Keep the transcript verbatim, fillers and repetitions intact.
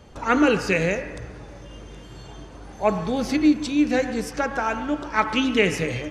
अमल से है और दूसरी चीज़ है जिसका ताल्लुक़ अक़ीदे से है।